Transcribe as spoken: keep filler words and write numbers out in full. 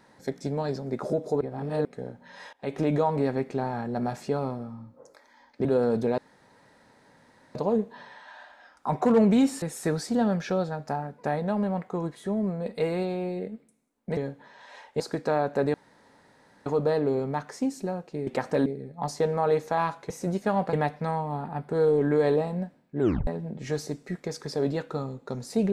Effectivement, ils ont des gros problèmes avec, euh, avec les gangs et avec la, la mafia euh, de, de la drogue. En Colombie, c'est aussi la même chose. Hein. Tu as, t'as énormément de corruption, mais, et, mais est-ce que tu as, t'as des rebelles marxistes, là, qui cartellent anciennement les FARC? C'est différent. Et maintenant, un peu l'E L N, le, je sais plus qu'est-ce que ça veut dire comme, comme sigle.